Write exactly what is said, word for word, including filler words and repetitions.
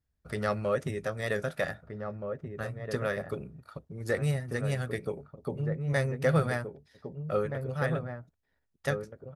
Cái nhóm mới thì tao nghe được tất cả. cái nhóm mới thì tao Đấy, nghe được chung tất là cả. cũng không- dễ Đấy, nghe chung dễ là nghe hơn cái cũng cũ, cũng dễ nghe dễ mang kéo nghe hồi hơn cái hoang. cũ, cũng Ừ, nó mang cũng kéo hay hồi lắm. hoang. Chắc Ừ, nó cũng